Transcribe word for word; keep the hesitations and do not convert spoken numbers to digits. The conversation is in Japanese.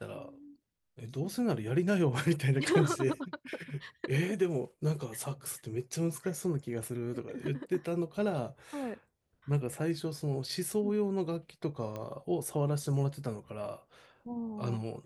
たら、え、どうせならやりなよ、みたいな感じで、えーでも、なんかサックスってめっちゃ難しそうな気がするとか言ってたのから、はい。なんか最初その思想用の楽器とかを触らせてもらってたのから、ああ、の、